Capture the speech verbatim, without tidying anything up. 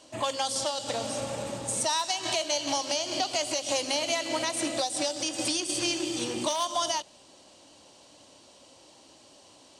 con nosotros. Saben que en el momento que se genere alguna situación difícil, incómoda,